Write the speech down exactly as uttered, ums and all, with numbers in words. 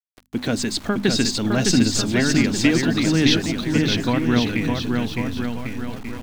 because its purpose is to lessen the severity of vehicle collision with the guardrail hinge.